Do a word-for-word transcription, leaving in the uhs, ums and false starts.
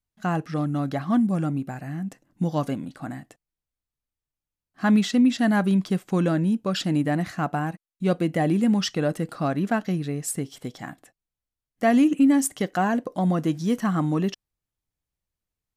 قلب را ناگهان بالا میبرند مقاوم میکند. همیشه میشنویم که فلانی با شنیدن خبر یا به دلیل مشکلات کاری و غیره سکته کرد. دلیل این است که قلب آمادگی تحمل